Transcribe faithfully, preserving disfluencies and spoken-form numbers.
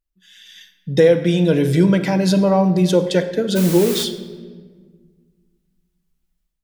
There being a review mechanism around these objectives and goals?